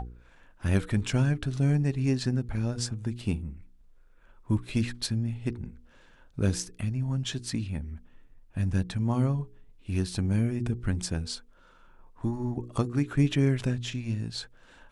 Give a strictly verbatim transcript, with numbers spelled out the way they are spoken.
I have contrived to learn that he is in the palace of the king, who keeps him hidden, lest anyone should see him, and that tomorrow he is to marry the princess, who, ugly creature that she is,